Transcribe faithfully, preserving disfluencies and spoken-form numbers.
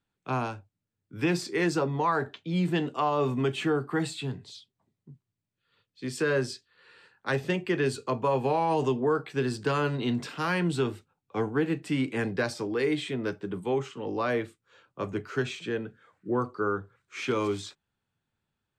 uh, this is a mark even of mature Christians. She says, I think it is above all the work that is done in times of aridity and desolation that the devotional life of the Christian worker shows